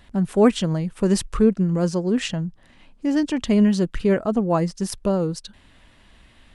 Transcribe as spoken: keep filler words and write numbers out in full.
Unfortunately for this prudent resolution, his entertainers appeared otherwise disposed.